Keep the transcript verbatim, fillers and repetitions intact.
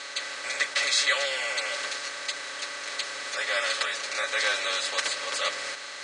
Nick Cation. That guy knows what he's, that guy knows what's what's up.